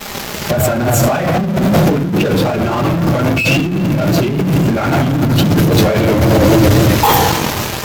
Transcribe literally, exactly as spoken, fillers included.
Bei seiner zweiten Olympiateilnahme bei den Spielen in Athen gelang ihm die Titelverteidigung.